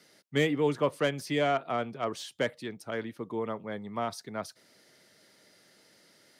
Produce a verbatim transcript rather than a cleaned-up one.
Mate, you've always got friends here, and I respect you entirely for going out wearing your mask and asking